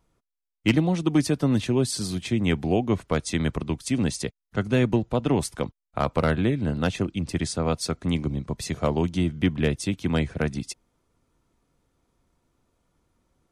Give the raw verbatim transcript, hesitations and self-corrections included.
Или, может быть, это началось с изучения блогов по теме продуктивности, когда я был подростком, а параллельно начал интересоваться книгами по психологии в библиотеке моих родителей.